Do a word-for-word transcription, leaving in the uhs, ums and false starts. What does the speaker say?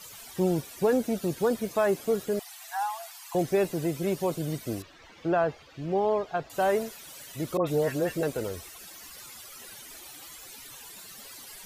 to twenty to twenty-five percent compared to the three forty D two, plus more uptime because you have less maintenance.